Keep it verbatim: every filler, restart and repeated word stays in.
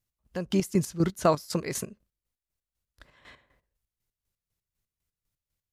Dann gehst ins Wirtshaus zum Essen.